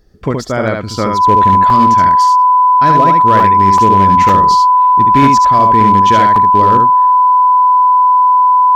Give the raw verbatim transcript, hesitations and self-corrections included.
puts that episode's book in context. I like writing these little intros. It beats copying the jacket blurb.